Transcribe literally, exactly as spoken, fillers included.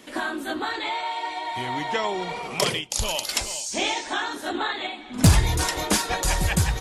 Here comes the money. Here we go. Money talk. Here comes the money. Money, money, money.